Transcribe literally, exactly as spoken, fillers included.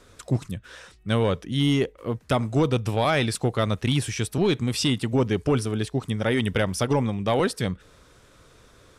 кухня. Вот. И там года два или сколько она, три существует. Мы все эти годы пользовались кухней на районе прям с огромным удовольствием.